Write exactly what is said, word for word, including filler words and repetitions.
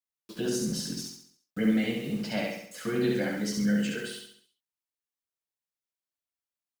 businesses remained intact through the various mergers.